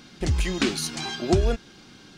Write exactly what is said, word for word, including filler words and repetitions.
computers ruling